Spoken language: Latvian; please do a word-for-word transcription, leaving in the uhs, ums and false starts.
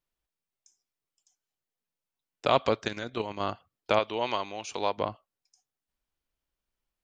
Tā pati nedomā, tā domā mūsu labā.